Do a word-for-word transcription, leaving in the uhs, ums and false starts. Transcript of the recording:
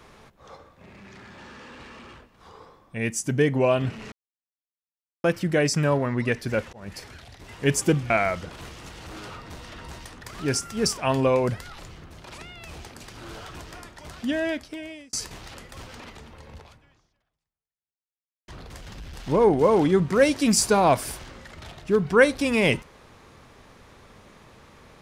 It's the big one. I'll let you guys know when we get to that point. It's the bab. Just, just unload. Yeah, keys. Whoa, whoa, you're breaking stuff. You're breaking it.